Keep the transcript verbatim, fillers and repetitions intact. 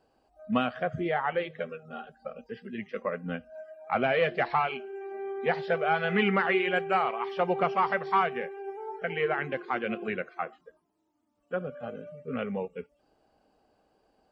ما خفي عليك منا أكثر. أنت شو بدك شكو عندنا؟ على أي حال يحسب أنا مل معي إلى الدار، أحسبك صاحب حاجة، خلي إذا عندك حاجة نقضي لك حاجتك. سبك هذا دون الموقف.